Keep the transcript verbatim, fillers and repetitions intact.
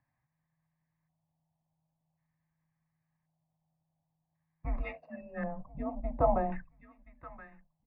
E eu vi também.